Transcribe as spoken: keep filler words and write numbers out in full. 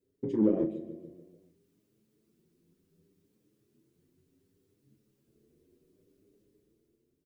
what you like.